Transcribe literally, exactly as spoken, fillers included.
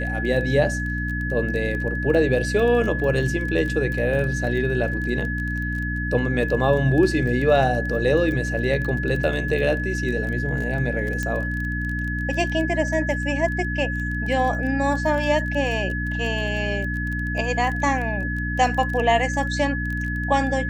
había días donde por pura diversión o por el simple hecho de querer salir de la rutina, tom- me tomaba un bus y me iba a Toledo y me salía completamente gratis y de la misma manera me regresaba. Oye, qué interesante. Fíjate que yo no sabía que, que era tan, tan popular esa opción. Cuando